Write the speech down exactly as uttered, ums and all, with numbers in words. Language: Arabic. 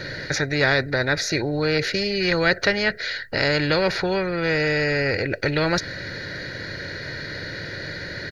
دي عاد بقى نفسي. وفي هوايات تانية آه، اللي هو فور آه، اللي هو مثلا